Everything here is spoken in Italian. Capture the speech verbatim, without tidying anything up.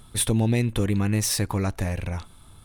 questo momento rimanesse con la terra.